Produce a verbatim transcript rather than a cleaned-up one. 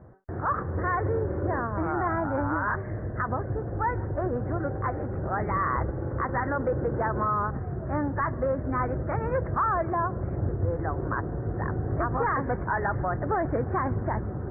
آه پریشان بله حواست باشه جلو تنش حالت از الان بهت بگم ها انقدر بهش نریفتن اینه تالا اعلام مصرف حواست به تالا باشه باشه چشم چشم